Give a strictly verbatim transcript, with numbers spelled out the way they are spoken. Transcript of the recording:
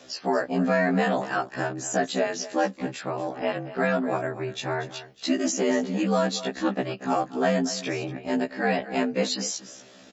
for environmental outcomes such as flood control and groundwater recharge. To this end, he launched a company called Landstream, and the current ambitious